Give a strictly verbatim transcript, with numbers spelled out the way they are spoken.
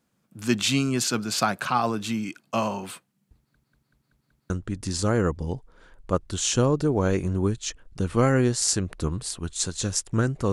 the genius of the psychology of and be desirable, but to show the way in which the various symptoms which suggest mental